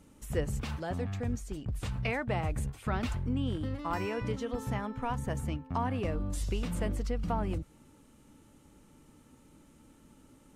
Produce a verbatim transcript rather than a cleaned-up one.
assist, leather trim seats, airbags, front knee, audio digital sound processing, audio, speed sensitive volume.